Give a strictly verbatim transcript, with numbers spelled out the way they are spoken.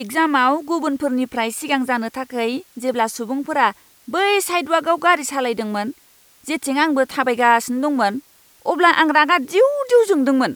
एग्जामआव गुबुनफोरनिफ्राय सिगां जानो थाखै जेब्ला सुबुंफोरा बै साइदवाकआव गारि सालायदोंमोन, जेथिं आंबो थाबायगासिनो दंमोन, अब्ला आं रागा दिउ दिउ जोंदोंमोन।